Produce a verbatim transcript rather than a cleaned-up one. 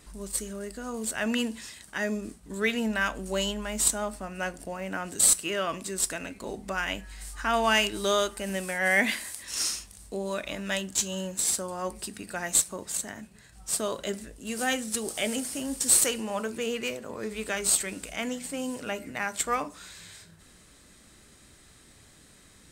we'll see how it goes. I mean, I'm really not weighing myself. I'm not going on the scale. I'm just gonna go by how I look in the mirror or in my jeans. So I'll keep you guys posted. So if you guys do anything to stay motivated, or if you guys drink anything like natural,